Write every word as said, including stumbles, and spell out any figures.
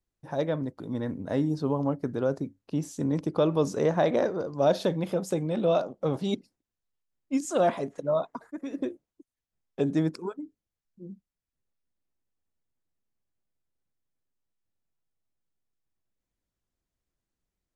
حاجة من الك- من أي سوبر ماركت دلوقتي، كيس إن أنت كلبز أي حاجة ب عشرة جنيه خمسة جنيه، اللي هو مفيش كيس واحد اللي هو أنت بتقولي.